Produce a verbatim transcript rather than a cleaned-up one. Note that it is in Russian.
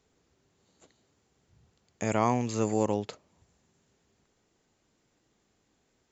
эраунд зе ворлд